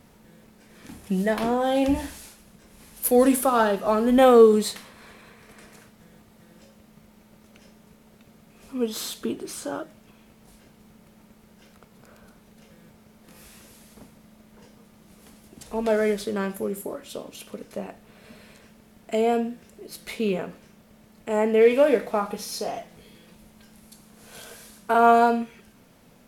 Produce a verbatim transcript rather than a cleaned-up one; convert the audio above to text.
nine forty-five on the nose. Let me just speed this up. On my radio say nine forty-four, so I'll just put it that. A M is P M. And there you go, your clock is set. Um,